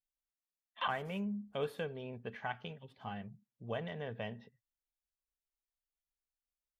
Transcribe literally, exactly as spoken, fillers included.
Timing also means the tracking of time when an event